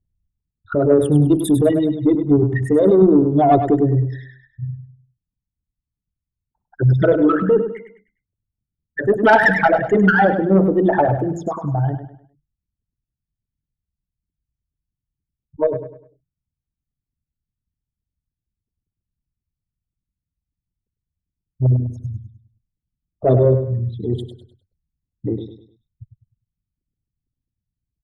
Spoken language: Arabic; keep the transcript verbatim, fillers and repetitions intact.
خلاص، ونجيب سوداني دب وتسالي ونقعد كده. هتتفرج لوحدك؟ هتسمع آخر حلقتين معايا، كلنا فاضل لي حلقتين تسمعهم معايا. خلاص. خلاص ماشي قشطة. ماشي.